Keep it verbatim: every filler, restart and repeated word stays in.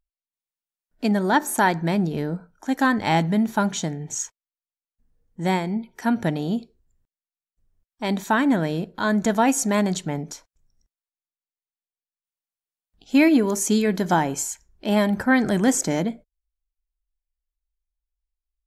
In the left side menu, click on Admin Functions, then Company, and finally on Device Management. Here you will see your device and currently listed